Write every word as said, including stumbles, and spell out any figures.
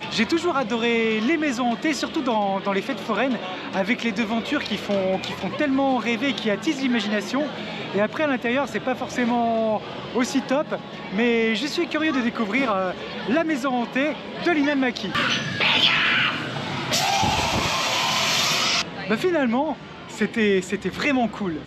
J'ai toujours adoré les maisons hantées, surtout dans, dans les fêtes foraines, avec les devantures qui font, qui font tellement rêver, qui attisent l'imagination. Et après à l'intérieur, c'est pas forcément aussi top, mais je suis curieux de découvrir euh, la maison hantée de Linan Maki. Bah finalement, c'était c'était vraiment cool.